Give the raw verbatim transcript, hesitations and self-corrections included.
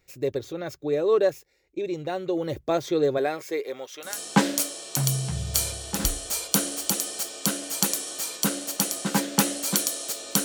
de personas cuidadoras y brindando un espacio de balance emocional.